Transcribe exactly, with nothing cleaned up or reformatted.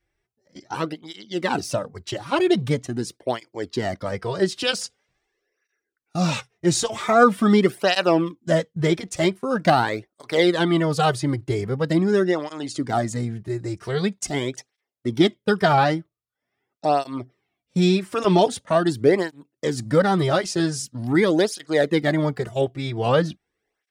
how you got to start with Jack. How did it get to this point with Jack Eichel? It's just, uh, it's so hard for me to fathom that they could tank for a guy. Okay. I mean, it was obviously McDavid, but they knew they were getting one of these two guys. They, they, they clearly tanked. They get their guy. Um, he, for the most part, has been as good on the ice as realistically I think anyone could hope he was.